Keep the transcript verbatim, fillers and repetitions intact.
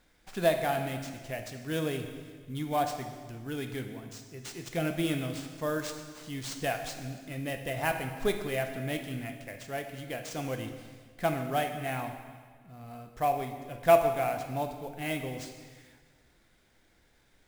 after that guy makes the catch, it really, and you watch the, the really good ones, it's, it's going to be in those first few steps, and, and that they happen quickly after making that catch, right? Because you got somebody coming right now, uh, probably a couple guys, multiple angles,